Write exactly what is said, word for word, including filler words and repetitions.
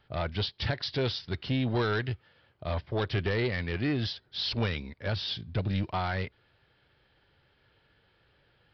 Uh, just text us the key word uh, for today, and it is swing, S W I